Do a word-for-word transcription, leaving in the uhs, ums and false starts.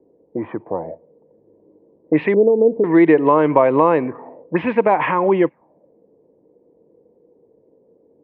you should pray. You see, we're not meant to read it line by line. This is about how we approach